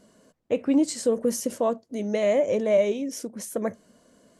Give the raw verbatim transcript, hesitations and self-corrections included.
E quindi ci sono queste foto di me e lei su questa macchina